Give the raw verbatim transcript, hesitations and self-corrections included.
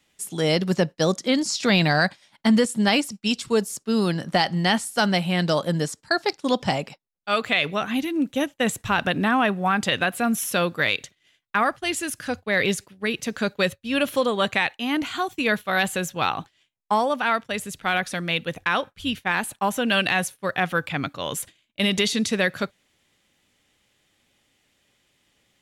lid with a built-in strainer and this nice beechwood spoon that nests on the handle in this perfect little peg. Okay, well, I didn't get this pot, but now I want it. That sounds so great. Our Place's cookware is great to cook with, beautiful to look at, and healthier for us as well. All of Our Place's products are made without P FAS, also known as forever chemicals. In addition to their cook